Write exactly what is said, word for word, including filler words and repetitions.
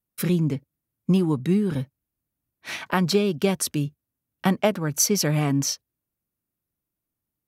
vrienden, nieuwe buren. Aan Jay Gatsby en Edward Scissorhands.